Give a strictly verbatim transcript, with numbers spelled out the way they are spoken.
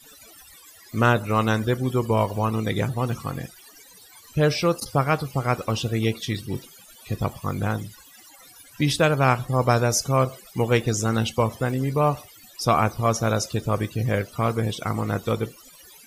مد راننده بود و باغبان و نگهبان خانه. پرشوتس فقط و فقط عاشق یک چیز بود، کتاب خواندن. بیشتر وقتها بعد از کار، موقعی که زنش بافتنی می‌بافت، ساعتها سر از کتابی که هرکار بهش امانت داده